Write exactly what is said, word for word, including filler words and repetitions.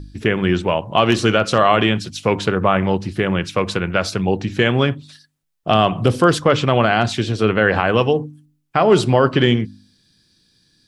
multifamily as well. Obviously, that's our audience. It's folks that are buying multifamily. It's folks that invest in multifamily. Um, the first question I want to ask you is just at a very high level. How is marketing